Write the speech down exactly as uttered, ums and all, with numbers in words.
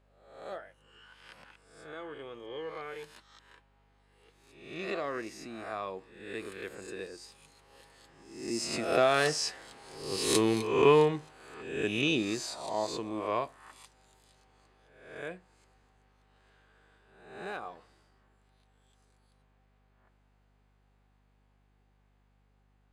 Alright. So now we're doing the lower body. You can already see how big of a difference it is. These two thighs, boom, boom. The knees also move up. Okay. Now,